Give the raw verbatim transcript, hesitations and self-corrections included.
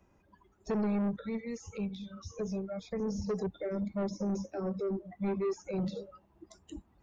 The name "Grievous Angels" is a reference to the Grand Horse's album "Grievous Angel".